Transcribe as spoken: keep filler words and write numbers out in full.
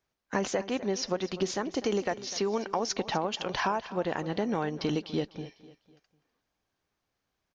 Als Ergebnis wurde die gesamte Delegation ausgetauscht und Hart wurde einer der neuen Delegierten.